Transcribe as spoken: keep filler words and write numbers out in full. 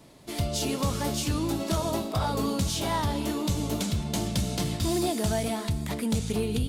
Чего хочу, то получаю. Мне говорят, так неприлично